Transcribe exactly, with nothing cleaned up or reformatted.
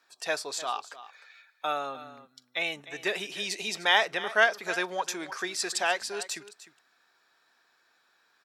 Tesla stock. Um, and the de- he, he's he's mad at Democrats because they want to increase his taxes to